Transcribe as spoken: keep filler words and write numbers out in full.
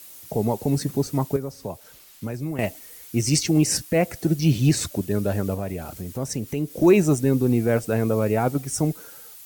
como, como se fosse uma coisa só. Mas não é. Existe um espectro de risco dentro da renda variável. Então, assim, tem coisas dentro do universo da renda variável que são